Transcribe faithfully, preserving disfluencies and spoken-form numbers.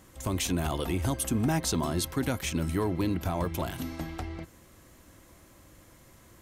Functionality helps to maximize production of your wind power plant.